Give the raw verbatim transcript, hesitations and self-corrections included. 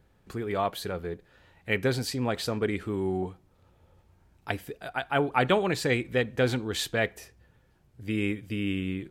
completely opposite of it. And it doesn't seem like somebody who, I th- I, I I don't want to say that doesn't respect the the